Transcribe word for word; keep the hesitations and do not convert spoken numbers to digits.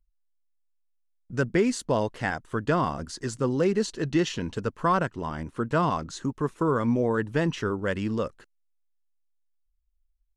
The baseball cap for dogs is the latest addition to the product line for dogs who prefer a more adventure-ready look.